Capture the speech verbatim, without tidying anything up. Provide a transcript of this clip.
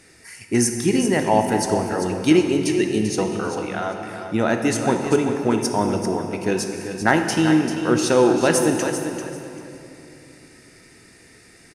is getting that offense going early, getting into the end zone early. Um, you know, at this point, putting points on the board, because nineteen or so, less than